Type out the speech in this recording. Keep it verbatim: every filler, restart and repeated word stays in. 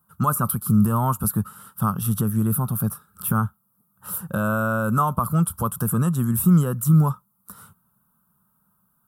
Moi, c'est un truc qui me dérange parce que, enfin, j'ai déjà vu Elephant en fait, tu vois. Euh, non, par contre, pour être tout à fait honnête, j'ai vu le film il y a dix mois.